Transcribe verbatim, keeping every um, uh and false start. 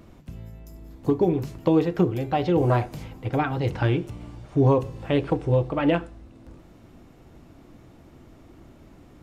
Cuối cùng tôi sẽ thử lên tay chiếc đồng hồ này để các bạn có thể thấy phù hợp hay không phù hợp các bạn nhé.